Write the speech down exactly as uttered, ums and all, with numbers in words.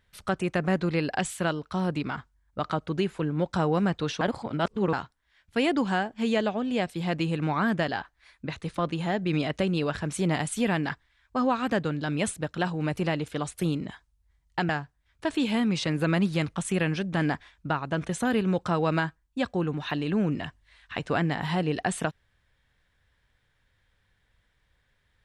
صفقة تبادل الأسرى القادمة، وقد تضيف المقاومة شرخ نظرة، فيدها هي العليا في هذه المعادلة باحتفاظها ب مئتين وخمسين أسيرا، وهو عدد لم يسبق له مثيل لفلسطين. أما ففي هامش زمني قصير جدا بعد انتصار المقاومة، يقول محللون، حيث أن أهالي الأسرى